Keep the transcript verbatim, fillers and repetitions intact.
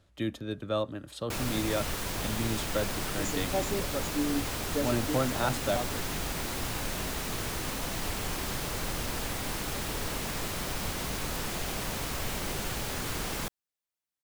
due to the development of social media and news spread through printing. One important aspect